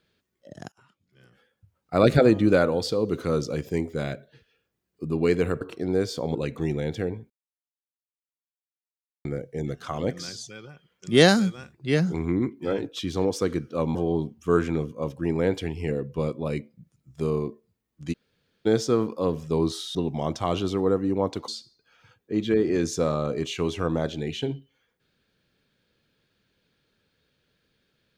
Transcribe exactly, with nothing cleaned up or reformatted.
Yeah. yeah. I like how they do that also, because I think that the way that her in this, almost like Green Lantern in the in the comics. Didn't I say that? Didn't yeah. I say that? Yeah. Mm-hmm, yeah. Right. She's almost like a, a whole version of, of Green Lantern here, but like the the of of those little montages or whatever you want to call it, A J, is uh, it shows her imagination.